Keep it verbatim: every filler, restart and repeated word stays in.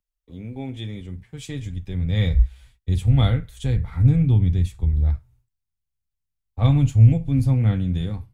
인공지능이 좀 표시해 주기 때문에 예, 정말 투자에 많은 도움이 되실 겁니다. 다음은 종목 분석란인데요.